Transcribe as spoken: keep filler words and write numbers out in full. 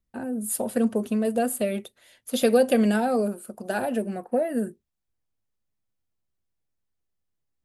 Ah, sofre um pouquinho, mas dá certo. Você chegou a terminar a faculdade, alguma coisa?